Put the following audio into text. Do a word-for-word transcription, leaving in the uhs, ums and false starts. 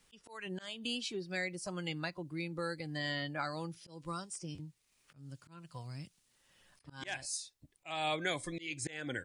eighty-four to ninety, she was married to someone named Michael Greenberg, and then our own Phil Bronstein from the Chronicle, right? Uh, yes. Uh, no, from the Examiner.